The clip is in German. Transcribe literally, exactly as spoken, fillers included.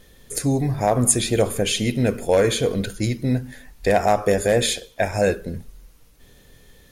Im Bistum haben sich jedoch verschiedene Bräuche und Riten der Arbëresh erhalten.